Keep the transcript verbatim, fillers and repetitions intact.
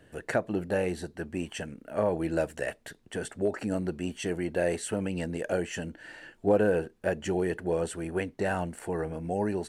a couple of days at the beach, and oh, we love that. Just walking on the beach every day, swimming in the ocean. What a, a joy it was. We went down for a memorial